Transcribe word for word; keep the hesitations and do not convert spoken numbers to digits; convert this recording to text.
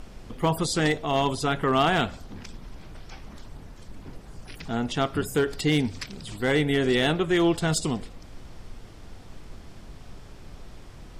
The prophecy of Zechariah and chapter thirteen. It's very near the end of the Old Testament.